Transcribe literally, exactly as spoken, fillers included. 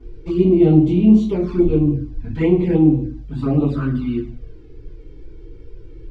die in ihren Dienst erfüllen. Wir denken besonders an die